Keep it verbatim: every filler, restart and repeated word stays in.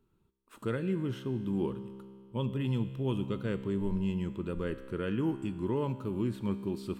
В короли вышел дворник. Он принял позу, какая, по его мнению, подобает королю, и громко высморкался в